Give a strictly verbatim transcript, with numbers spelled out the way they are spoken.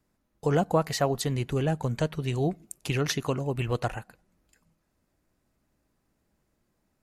Holakoak ezagutzen dituela kontatu digu kirol psikologo bilbotarrak.